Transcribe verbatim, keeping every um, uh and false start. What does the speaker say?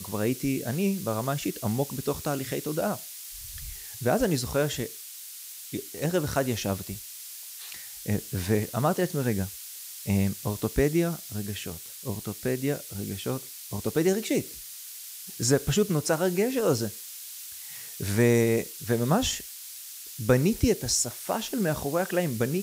כבר הייתי, אני ברמה אישית, עמוק בתוך תהליכי תודעה. ואז אני זוכר שערב אחד ישבתי, ואמרתי לעצמי, רגע, אורתופדיה רגשות, אורתופדיה רגשות, אורתופדיה רגשית. זה פשוט נוצר הגשר הזה. ו, וממש בניתי את השפה של מאחורי הקלעים, בני,